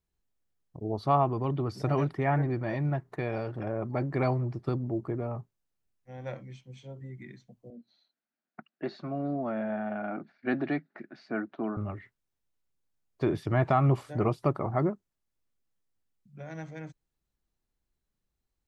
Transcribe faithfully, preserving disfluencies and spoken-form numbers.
هو صعب برضو، بس انا لا قلت يعني بما انك باك جراوند طب وكده. لا لا، مش مش راضي يجي اسمه خالص. اسمه آه، فريدريك سيرتورنر. ت- سمعت عنه في لا دراستك او حاجة؟ لا، انا في انا